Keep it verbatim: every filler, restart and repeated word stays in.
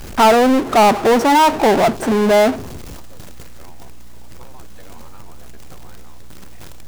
다루니까 뽀송할 것 같은데.